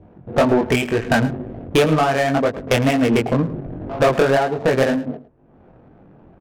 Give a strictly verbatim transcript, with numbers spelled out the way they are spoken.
തമ്പൂട്ടി Krishnan, M Narayana Bhat, N A Nellikunnu, doctor Rajasekharan,